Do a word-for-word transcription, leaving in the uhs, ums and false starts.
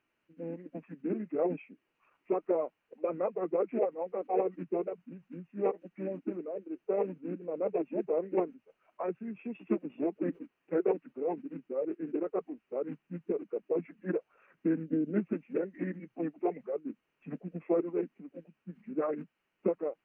uchidhiri junction. Saka manamba zacho vanhu vakakawandisa B B C vari kupiwa seven hundred thousand manamba zvoga ari kuwandisa. Asi isusu sekuzokweni taida kuti ground rizare ende rakatozarisisa rikapashukira. And the message yangu iripo yekuti Mugabe tiri kukufarira tiri kukutsigirai. Saka